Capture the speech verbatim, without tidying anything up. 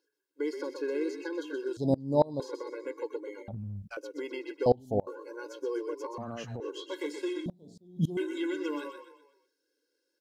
based on today's chemistry, there's an enormous amount of nickel demand that we need to build for, and that's really what's on our course. Okay, so you're in the right